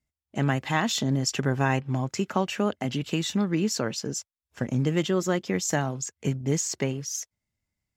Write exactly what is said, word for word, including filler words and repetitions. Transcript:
And my passion is to provide multicultural educational resources for individuals like yourselves in this space